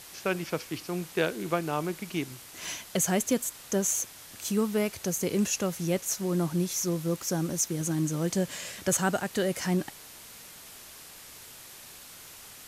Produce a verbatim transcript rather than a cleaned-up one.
ist dann die Verpflichtung der Übernahme gegeben. Es heißt jetzt, dass CureVac, dass der Impfstoff jetzt wohl noch nicht so wirksam ist, wie er sein sollte. Das habe aktuell keinen